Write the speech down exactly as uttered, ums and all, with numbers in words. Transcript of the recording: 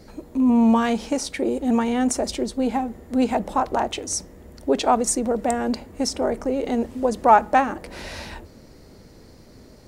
My history and my ancestors, we have we had potlatches, which obviously were banned historically and was brought back.